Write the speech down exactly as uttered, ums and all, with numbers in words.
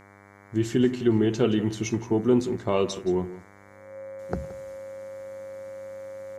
Wie viele Kilometer liegen zwischen Koblenz und Karlsruhe?